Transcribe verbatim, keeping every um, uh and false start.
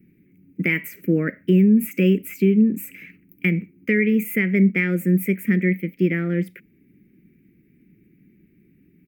That's for in-state students, and thirty-seven thousand six hundred fifty dollars